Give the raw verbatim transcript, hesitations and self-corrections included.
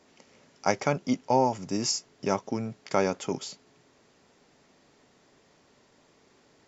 I can't eat all of this Ya Kun Kaya Toast